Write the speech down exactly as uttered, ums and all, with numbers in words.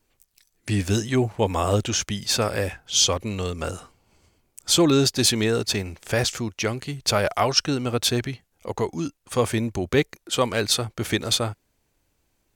Vi ved jo, hvor meget du spiser af sådan noget mad. Således decimeret til en fastfood junkie tager jeg afsked med Redzepi og går ud for at finde Bo Bech, som altså befinder sig